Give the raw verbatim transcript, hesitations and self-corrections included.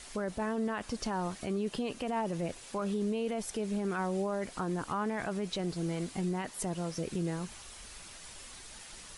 we're bound not to tell, and you can't get out of it, for he made us give him our word on the honor of a gentleman, and that settles it, you know."